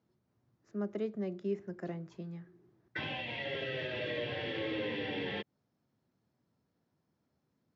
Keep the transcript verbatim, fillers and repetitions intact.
смотреть нагиев на карантине.